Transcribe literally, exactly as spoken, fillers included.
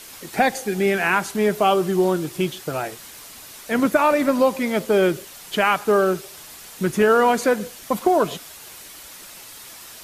He texted me and asked me if I would be willing to teach tonight. And without even looking at the chapter material, I said, of course.